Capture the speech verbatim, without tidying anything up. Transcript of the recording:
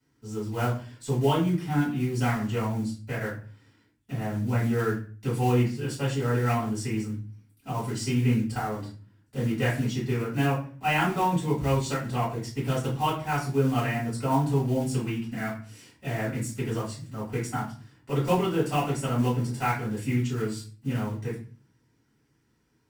as well. So why you can't use Aaron Jones better um, when you're devoid, especially earlier on in the season, of receiving talent, then you definitely should do it. Now, I am going to approach certain topics because the podcast will not end. It's gone to once a week now. Um, it's because obviously no quick snaps. But a couple of the topics that I'm looking to tackle in the future is, you know, the